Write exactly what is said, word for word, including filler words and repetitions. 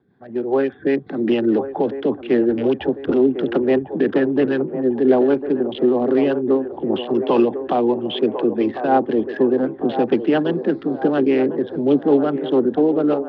mayor U F, también los costos que de muchos productos también dependen de la U F, que no son los arriendos, como son todos los pagos, ¿no es cierto?, de ISAPRE, etcétera. Entonces, efectivamente, es un tema que es muy preocupante, sobre todo para los,